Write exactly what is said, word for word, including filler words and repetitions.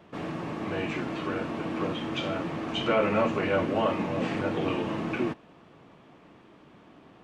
major threat at the present time. It's bad enough we have one, well, we have a little two.